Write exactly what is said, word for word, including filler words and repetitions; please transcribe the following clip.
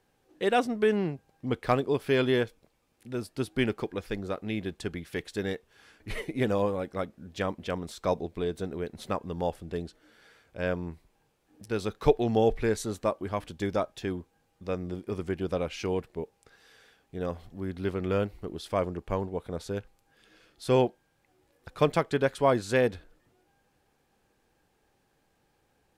It hasn't been mechanical failure. There's there's been a couple of things that needed to be fixed in it, you know, like like jam, jamming scalpel blades into it and snapping them off and things. Um, there's a couple more places that we have to do that to than the other video that I showed, but you know, we'd live and learn. It was five hundred pounds, what can I say? So I contacted X Y Z